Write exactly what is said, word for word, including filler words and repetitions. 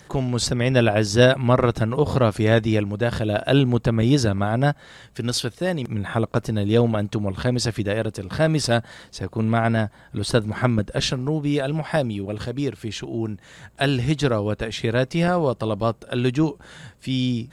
كم مستمعينا الأعزاء مرة أخرى في هذه المداخلة المتميزة معنا في النصف الثاني من حلقتنا اليوم أنتم الخامسة في دائرة الخامسة. سيكون معنا الأستاذ محمد الشرنوبي المحامي والخبير في شؤون الهجرة وتأشيراتها وطلبات اللجوء في